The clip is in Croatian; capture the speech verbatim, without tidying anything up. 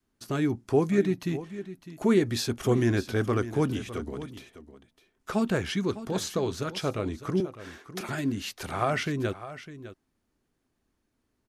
znaju povjeriti koje bi se promjene trebale kod njih dogoditi. Kao da je život postao začarani krug trajnih traženja,